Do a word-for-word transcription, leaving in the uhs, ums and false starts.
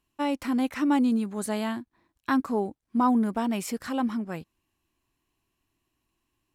थानाय खामानिनि बजाया आंखौ मावनो बानायसो खालामहांबाय।